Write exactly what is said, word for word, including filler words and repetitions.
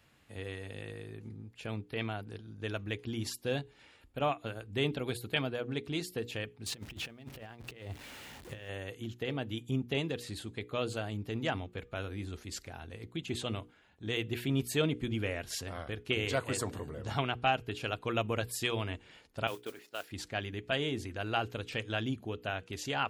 eh, c'è un tema del, della blacklist, però eh, dentro questo tema della blacklist c'è semplicemente anche eh, il tema di intendersi su che cosa intendiamo per paradiso fiscale, e qui ci sono le definizioni più diverse, ah, perché già questo è un problema. Da una parte c'è la collaborazione tra autorità fiscali dei paesi, dall'altra c'è l'aliquota che si ha,